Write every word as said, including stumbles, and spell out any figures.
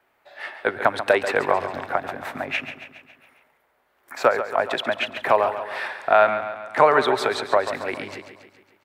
It becomes data rather than kind of information. So I just mentioned colour. Um, colour is also surprisingly easy.